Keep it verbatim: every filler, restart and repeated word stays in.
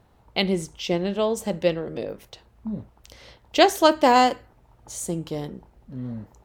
and his genitals had been removed. Hmm. Just let that sink in. Mm.